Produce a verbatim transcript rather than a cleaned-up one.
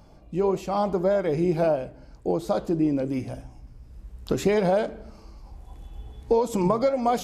जो शांत बह रही है वो सच दी नदी है। तो शेर है, उस मगरमच्छ